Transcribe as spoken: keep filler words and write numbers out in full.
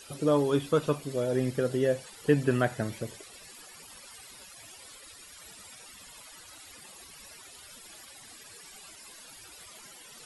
حتى لو شوية شط صغيرين كده هي تدي النكهة مش أكتر.